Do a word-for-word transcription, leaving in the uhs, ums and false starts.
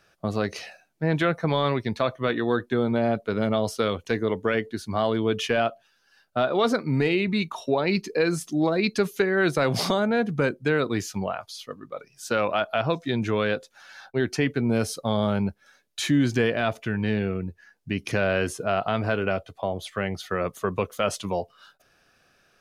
I was like, man, do you want to come on? We can talk about your work doing that, but then also take a little break, do some Hollywood chat. Uh, it wasn't maybe quite as light a fare as I wanted, but there are at least some laughs for everybody. So I, I hope you enjoy it. We were taping this on Tuesday afternoon because uh, I'm headed out to Palm Springs for a, for a book festival.